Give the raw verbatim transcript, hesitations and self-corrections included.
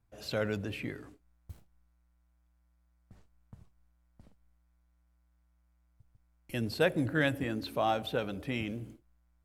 started this year. In Second Corinthians five seventeen,